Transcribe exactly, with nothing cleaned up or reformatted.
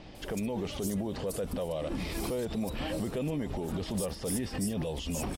много, что не будет хватать товара. Поэтому в экономику государство лезть не должно.